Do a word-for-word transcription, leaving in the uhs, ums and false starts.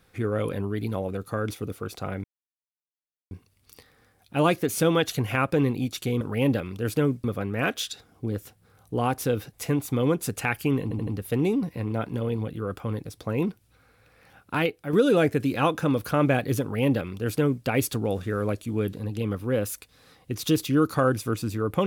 hero and reading all of their cards for the first time. I like that so much can happen in each game at random. There's no game of Unmatched, with lots of tense moments attacking and, and defending and not knowing what your opponent is playing. I, I really like that the outcome of combat isn't random. There's no dice to roll here like you would in a game of Risk. It's just your cards versus your opponent.